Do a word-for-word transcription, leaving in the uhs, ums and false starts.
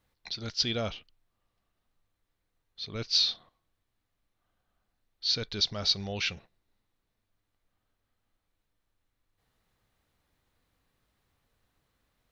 So let's see that. So let's set this mass in motion.